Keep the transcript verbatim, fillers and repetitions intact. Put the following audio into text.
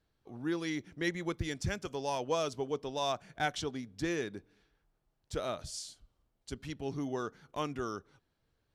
really maybe what the intent of the law was, but what the law actually did to us, to people who were under